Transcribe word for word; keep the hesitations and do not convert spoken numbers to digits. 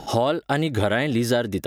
Hall आनी घरांय लिझार दितात.